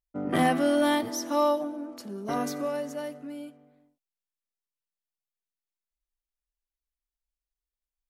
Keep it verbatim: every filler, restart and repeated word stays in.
Neverland is home to lost boys like me.